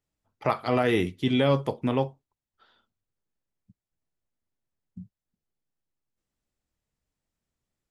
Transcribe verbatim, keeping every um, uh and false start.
ผักอะไรกินแล้วตกนรก